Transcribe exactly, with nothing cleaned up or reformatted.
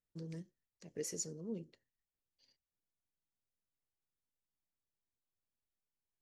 né? Tá precisando muito.